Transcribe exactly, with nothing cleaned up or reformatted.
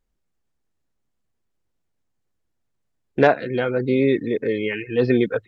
لا، اللعبة دي ل- يعني لازم يبقى